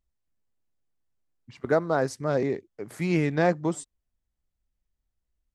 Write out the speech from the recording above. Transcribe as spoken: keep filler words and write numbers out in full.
مش مجمع اسمها ايه في هناك، بص.